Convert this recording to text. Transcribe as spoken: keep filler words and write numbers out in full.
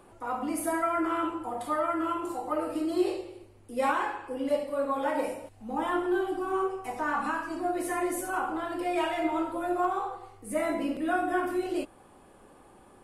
পাবলিচাৰৰ নাম অথৰৰ নাম সকলোখিনি ইয়াত উল্লেখ কৰিব লাগে মই আপোনালোকক এটা আভাস দিব বিচাৰিছো আপোনালোকে ইয়ালে মন কৰিব যে বিপ্লৱগ্ৰাফী